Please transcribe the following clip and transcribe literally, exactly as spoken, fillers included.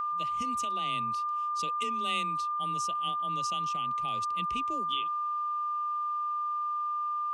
the hinterland, so inland on the uh, on the Sunshine Coast, and people. Yeah.